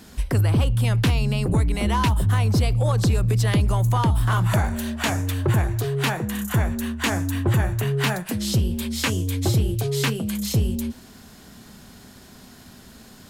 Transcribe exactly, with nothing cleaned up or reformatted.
Cause the hate campaign ain't working at all. I ain't Jack or Jill, bitch, I ain't gon' fall. I'm her, her, her, her, her, her, her, her. She, she, she, she, she.